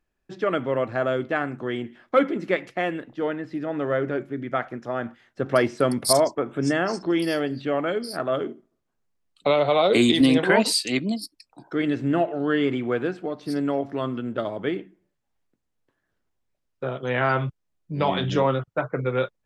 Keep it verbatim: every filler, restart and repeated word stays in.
John O'Borod, hello. Dan Green, hoping to get Ken join us. He's on the road. Hopefully be back in time to play some part. But for now, Greener and Jono, hello. Hello, hello. Evening, Evening Chris. Evening. Greener's not really with us, watching the North London derby. Certainly am. Not yeah. enjoying a second of it.